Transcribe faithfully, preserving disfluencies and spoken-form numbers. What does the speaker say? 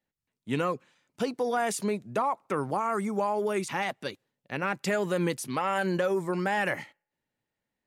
You know, people ask me, Doctor, why are you always happy? And I tell them it's mind over matter.